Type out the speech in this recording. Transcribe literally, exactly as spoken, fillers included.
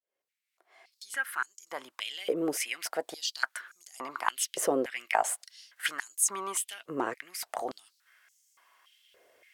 Dieser fand in der Libelle im Museumsquartier statt, mit einem ganz besonderen Gast, Finanzminister Magnus Brunner.